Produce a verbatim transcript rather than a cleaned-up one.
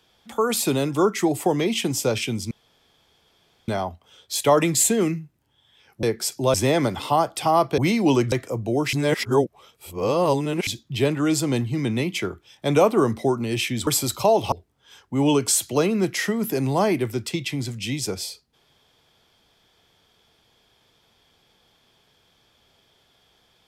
person and virtual formation sessions now, starting soon. Examine hot topics. We will examine abortion, genderism, and human nature, and other important issues. This is called. We will explain the truth in light of the teachings of Jesus.